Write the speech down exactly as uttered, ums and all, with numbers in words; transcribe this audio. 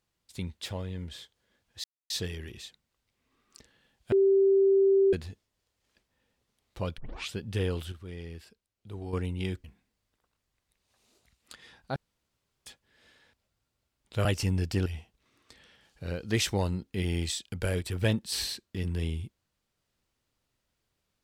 Wasting Times series. A podcast that deals with the war in Ukraine. Right in the delay. Uh, this one is about events in the